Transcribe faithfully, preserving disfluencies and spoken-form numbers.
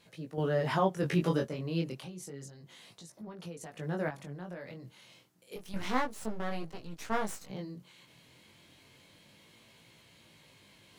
people to help the people that they need, the cases, and just one case after another after another. And if you have somebody that you trust and